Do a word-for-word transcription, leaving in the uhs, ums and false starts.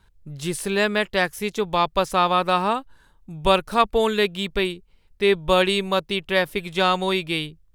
जिसलै में टैक्सी च बापस आवा दा हा, बरखा पौन लगी पेई ते बड़ी मती ट्रैफिक जाम होई गेई।